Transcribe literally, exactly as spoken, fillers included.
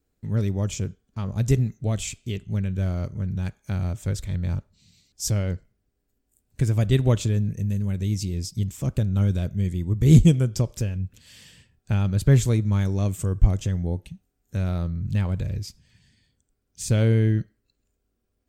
really watched it. Um, I didn't watch it when it uh, when that uh, first came out. So, because if I did watch it in, in one of these years, you'd fucking know that movie would be in the top ten. Um, especially my love for Park Chan-wook um, nowadays. So,